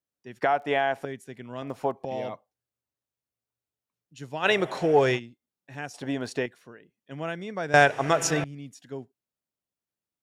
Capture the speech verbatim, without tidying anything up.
They've got the athletes. They can run the football. Yep. Giovanni McCoy has to be mistake-free. And what I mean by that, I'm not saying he needs to go